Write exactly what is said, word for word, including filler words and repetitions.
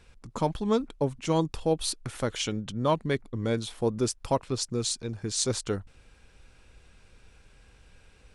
The compliment of John Thorpe's affection did not make amends for this thoughtlessness in his sister.